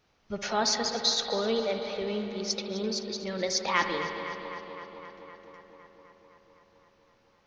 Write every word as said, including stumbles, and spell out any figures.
The process of scoring and pairing these teams is known as tabbing.